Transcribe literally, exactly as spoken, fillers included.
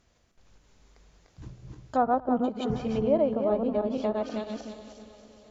Как учить Симилера и говорить десять раз.